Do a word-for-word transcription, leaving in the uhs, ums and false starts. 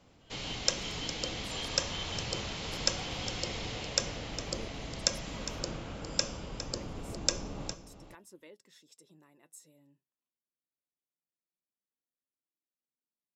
Die ganze Weltgeschichte hinein erzählen.